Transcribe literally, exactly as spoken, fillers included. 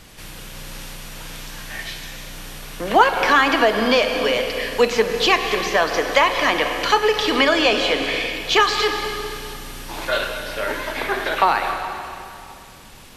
What kind of a nitwit would subject themselves to that kind of public humiliation just to... Sorry. Hi.